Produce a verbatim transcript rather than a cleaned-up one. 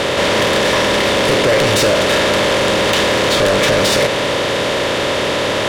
It brightens up. That's what I'm trying to say.